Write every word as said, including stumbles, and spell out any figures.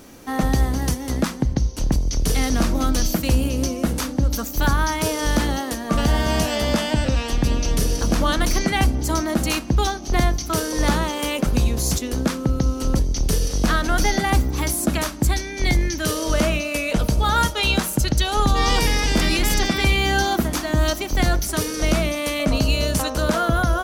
And I wanna feel the fire. I wanna connect on a deeper level like we used to. I know that life has gotten in the way of what we used to do. Do you still feel the love you felt so many years ago?